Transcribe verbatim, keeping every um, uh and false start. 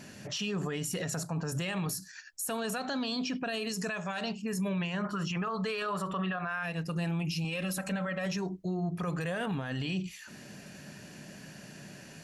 Ativo, esse, essas contas demos, são exatamente para eles gravarem aqueles momentos de meu Deus, eu tô milionário, eu tô ganhando muito dinheiro, só que na verdade o, o programa ali